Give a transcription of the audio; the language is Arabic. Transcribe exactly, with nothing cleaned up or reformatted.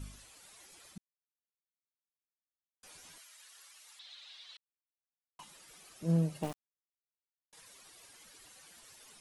إمم، ف